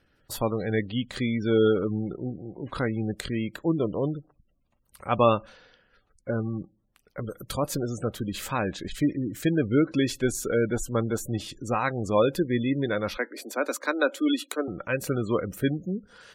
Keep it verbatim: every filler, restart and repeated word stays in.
Herausforderungen, Energiekrise, ähm, Ukraine-Krieg und, und, und. Aber ähm, trotzdem ist es natürlich falsch. Ich, ich finde wirklich, dass, dass man das nicht sagen sollte. Wir leben in einer schrecklichen Zeit. Das kann natürlich, können Einzelne so empfinden.